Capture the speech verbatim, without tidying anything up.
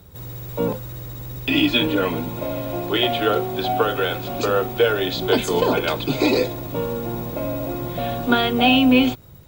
Ladies and gentlemen, we interrupt this program for a very special announcement. My name is